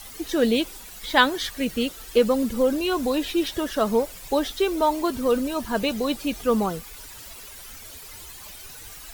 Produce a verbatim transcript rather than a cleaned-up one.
আঞ্চলিক, সাংস্কৃতিক এবং ধর্মীয় বৈশিষ্ট্য সহ পশ্চিমবঙ্গ ধর্মীয়ভাবে বৈচিত্র্যময়।